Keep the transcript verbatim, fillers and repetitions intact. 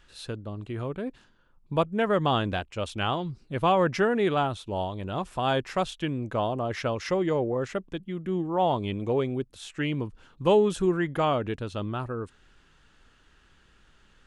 said Don Quixote. "But never mind that just now. If our journey lasts long enough, I trust in God I shall show your worship that you do wrong in going with the stream of those who regard it as a matter of